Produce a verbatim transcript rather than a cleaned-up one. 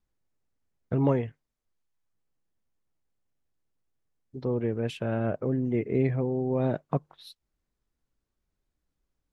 المية. دور يا باشا، قول لي ايه هو اقصى